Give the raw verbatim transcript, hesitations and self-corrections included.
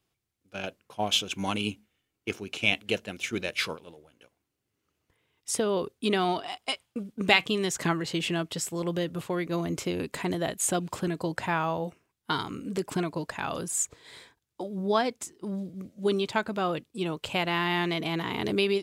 that costs us money if we can't get them through that short little window. So, you know, backing this conversation up just a little bit before we go into kind of that subclinical cow, um, the clinical cows, what, when you talk about, you know, cation and anion, and maybe